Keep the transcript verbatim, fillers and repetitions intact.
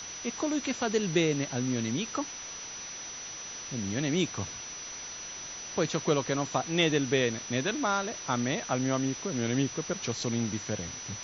E colui che fa del bene al mio nemico è il mio nemico. Poi c'è quello che non fa né del bene né del male a me, al mio amico e al mio nemico, e perciò sono indifferenti.